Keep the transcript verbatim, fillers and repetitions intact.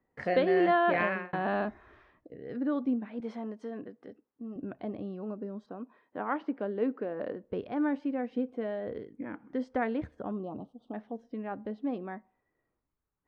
spelen. Ja. En, uh, ik bedoel, die meiden zijn het, het, het en een jongen bij ons dan. De hartstikke leuke P M'ers die daar zitten. Ja. Dus daar ligt het allemaal niet aan. En volgens mij valt het inderdaad best mee. Maar